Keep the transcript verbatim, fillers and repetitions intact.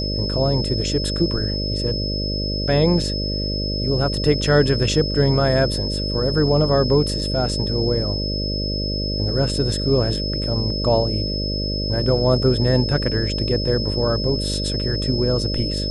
and calling to the ship's cooper, he said, "Bangs, you will have to take charge of the ship during my absence, for every one of our boats is fastened to a whale, and the rest of the school has become gall-eyed, and I don't want those Nantucketers to get there before our boats secure two whales apiece."